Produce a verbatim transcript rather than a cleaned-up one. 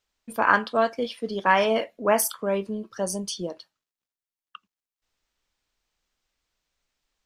verantwortlich für die Reihe "Wes Craven präsentiert".